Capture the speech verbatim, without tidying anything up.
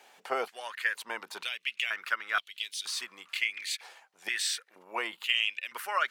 Perth Wildcats member today. Big game coming up against the Sydney Kings this weekend. And before I